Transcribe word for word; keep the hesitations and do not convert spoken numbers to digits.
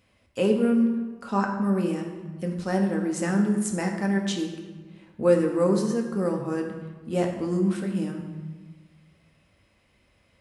Abram caught Maria and planted a resounding smack on her cheek, where the roses of girlhood yet bloomed for him.